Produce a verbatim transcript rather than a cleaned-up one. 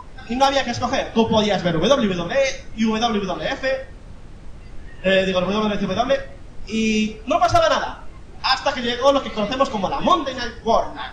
y no había que escoger. Tú podías ver W W E y W W F, eh, digo W W W, y no pasaba nada. Hasta que llegó lo que conocemos como la Monday Night War.